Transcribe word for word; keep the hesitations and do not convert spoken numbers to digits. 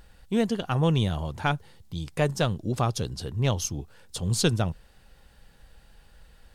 因为这个 ammonia 哦，它你肝脏无法转成尿素从肾脏